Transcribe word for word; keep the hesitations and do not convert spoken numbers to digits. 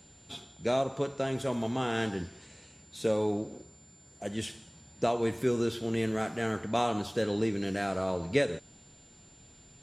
God will put things on my mind, and so I just thought we'd fill this one in right down at the bottom instead of leaving it out altogether.